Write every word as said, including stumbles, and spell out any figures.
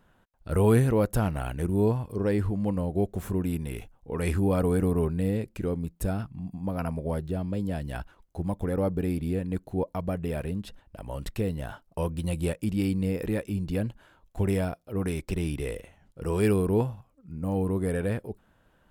Rũĩ rwa Tana nĩruo rũraihu mũno gũkũ bũrũri-inĩ. Ũraihu wa rũĩ rũrũ nĩ kilomita magana mũgwanja ma inyanya kuma kũrĩa rwambĩrĩirie nĩkuo Aberdare Range na Mount Kenya o nginyagia iria-inĩ rĩa Indian kũrĩa rũrĩkĩrĩire. Rũĩ rũrũ no ũrũgerere